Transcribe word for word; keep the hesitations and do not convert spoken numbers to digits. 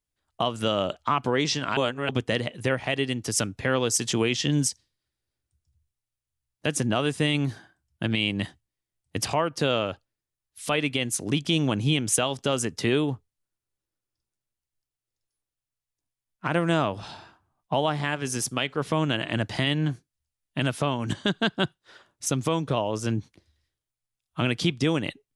of the operation. I don't know, but that they're headed into some perilous situations. That's another thing. I mean, it's hard to fight against leaking when he himself does it too. I don't know. All I have is this microphone and, and a pen and a phone. Some phone calls, and I'm going to keep doing it.